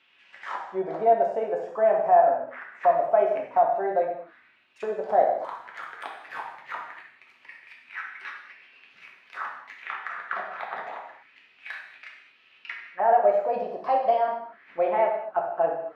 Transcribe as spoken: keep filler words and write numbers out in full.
you begin to see the scrim pattern from the facing come through the through the tails. Now that we squeegeed the tape down, we have a, a